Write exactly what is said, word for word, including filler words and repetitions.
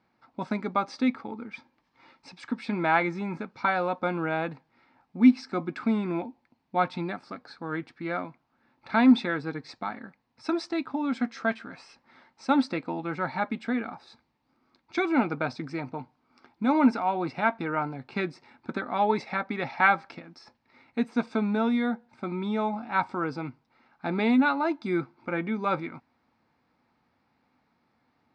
Well, think about stakeholders. Subscription magazines that pile up unread. Weeks go between w- watching Netflix or H B O. Timeshares that expire. Some stakeholders are treacherous. Some stakeholders are happy trade-offs. Children are the best example. No one is always happy around their kids, but they're always happy to have kids. It's the familiar, familial aphorism. I may not like you, but I do love you.